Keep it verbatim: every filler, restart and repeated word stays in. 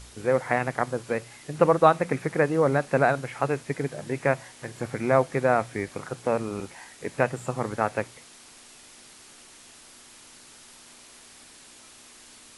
ازاي والحياه هناك عامله ازاي. انت برضو عندك الفكره دي ولا انت لا مش حاطط فكره امريكا نسافر لها وكده في في الخطه ال- بتاعه السفر بتاعتك؟